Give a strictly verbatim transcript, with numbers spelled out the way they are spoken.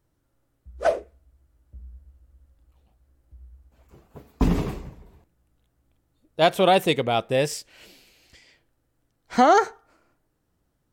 That's what I think about this. Huh?